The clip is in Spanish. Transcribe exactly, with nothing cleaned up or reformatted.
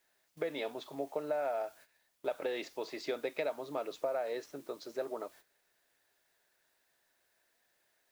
veníamos como con la, la predisposición de que éramos malos para esto, entonces de alguna